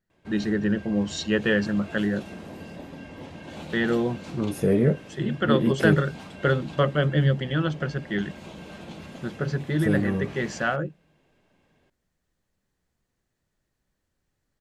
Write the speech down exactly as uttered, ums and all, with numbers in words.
Dice que tiene como siete veces más calidad. Pero ¿En serio? sí, pero, ¿Y, o y sea, en, qué? re- pero pa- en, en mi opinión no es perceptible. No es perceptible y Sí, la gente no. que sabe